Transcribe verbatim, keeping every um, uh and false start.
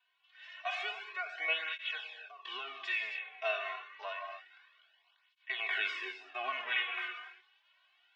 I feel like that's mainly just uploading, um, like, increases. That wouldn't really increase